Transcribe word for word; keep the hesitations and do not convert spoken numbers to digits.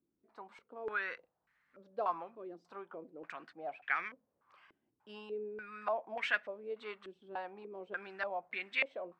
są w szkoły w domu, bo ja z trójką wnucząt mieszkam. I mo- muszę powiedzieć, że mimo, że minęło pięćdziesiąt